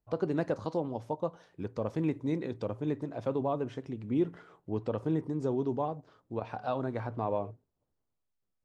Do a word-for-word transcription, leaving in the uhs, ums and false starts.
اعتقد انها كانت خطوه موفقه للطرفين الاثنين. الطرفين الاثنين افادوا بعض بشكل كبير، والطرفين الاثنين زودوا بعض وحققوا نجاحات مع بعض.